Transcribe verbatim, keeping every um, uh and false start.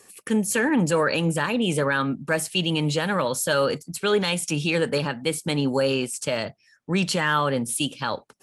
concerns or anxieties around breastfeeding in general. So it's, it's really nice to hear that they have this many ways to reach out and seek help.